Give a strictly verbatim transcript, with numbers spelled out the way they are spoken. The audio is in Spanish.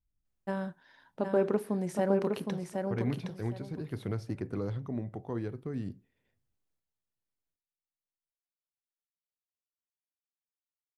para poder profundizar un poquito. Pero hay muchas, hay muchas series que son así, que te lo dejan como un poco abierto y